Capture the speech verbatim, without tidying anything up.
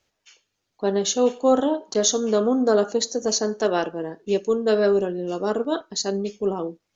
Quan això ocorre, ja som damunt de la festa de Santa Bàrbara i a punt de veure-li la barba a Sant Nicolau.